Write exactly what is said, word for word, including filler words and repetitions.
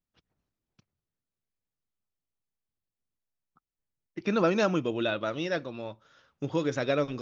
Es que no, para mí no era muy popular. Para mí era como un juego que sacaron